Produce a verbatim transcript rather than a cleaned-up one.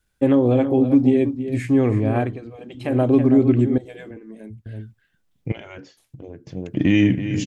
genel olarak oldu diye düşünüyorum ya. Herkes böyle bir kenarda duruyordur gibime geliyor benim yani. Evet. Evet. Evet. Bir